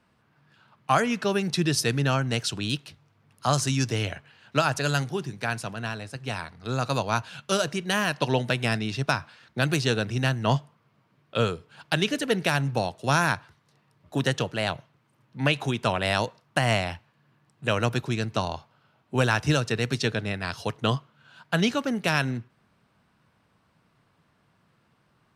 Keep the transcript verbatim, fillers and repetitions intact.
Are you going to the seminar next week? I'll see you there เราอาจจะกำลังพูดถึงการสัมมนาอะไรสักอย่างแล้วเราก็บอกว่าเอออาทิตย์หน้าตกลงไปงานนี้ใช่ป่ะงั้นไปเจอกันที่นั่นเนาะเอออันนี้ก็จะเป็นการบอกว่ากูจะจบแล้วไม่คุยต่อแล้วแต่เดี๋ยวเราไปคุยกันต่อเวลาที่เราจะได้ไปเจอกันในอนาคตเนาะอันนี้ก็เป็นการ